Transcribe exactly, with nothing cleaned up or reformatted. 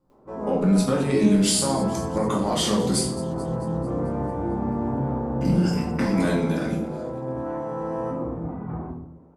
هو بالنسبة لي اللي مش صعب رقم عشرة وتسعة. يعني